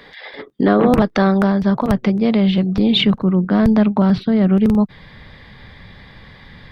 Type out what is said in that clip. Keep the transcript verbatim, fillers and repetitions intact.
nabo batangaza ko bategereje byinshi ku ruganda rwa Soya rurimo